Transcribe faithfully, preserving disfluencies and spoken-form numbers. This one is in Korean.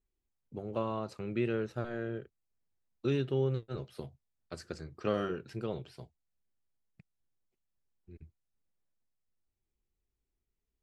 뭔가 장비를 살 의도는 없어. 아직까지는 그럴 생각은 없어. 음.